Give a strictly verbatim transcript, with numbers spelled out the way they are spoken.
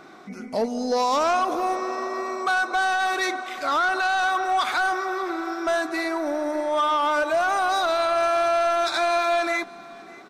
اللهم بارك على محمد وعلى